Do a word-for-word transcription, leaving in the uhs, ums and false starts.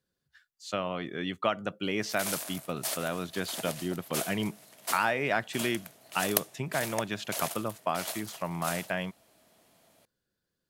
So you've got the place and the people. So that was just uh, beautiful. I mean, I actually, I think I know just a couple of Parsis from my time